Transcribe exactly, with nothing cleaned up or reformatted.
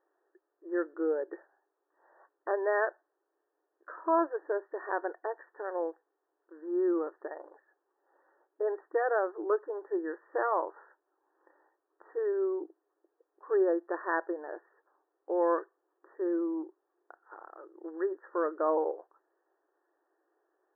you're good. And that causes us to have an external view of things. Instead of looking to yourself to create the happiness or to uh, reach for a goal,